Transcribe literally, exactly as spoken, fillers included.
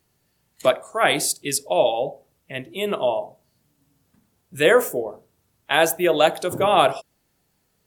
But Christ is all and in all. Therefore, as the elect of God,